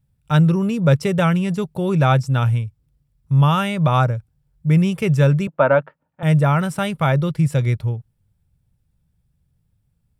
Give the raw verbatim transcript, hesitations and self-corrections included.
अंदरूनी ॿचेदाणीअ जो को इलाजु नाहे, माउ ऐं ॿार ॿिन्ही खे जल्दी परख ऐं ॼाण सां ई फ़ाइदो थी सघे थो।